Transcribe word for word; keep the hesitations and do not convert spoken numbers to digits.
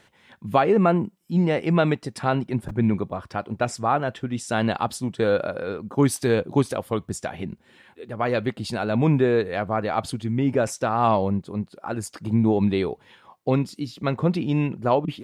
weil man ihn ja immer mit Titanic in Verbindung gebracht hat. Und das war natürlich seine absolute äh, größte, größte Erfolg bis dahin. Der war ja wirklich in aller Munde, er war der absolute Megastar und, und alles ging nur um Leo. Und ich, man konnte ihn, glaube ich,